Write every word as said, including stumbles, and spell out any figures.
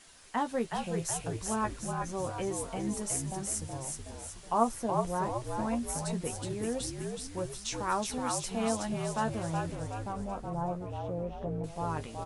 Every case of black muzzle is indispensable. Also black points to the ears, with trousers, tail, and feathering of somewhat lighter shade than the body.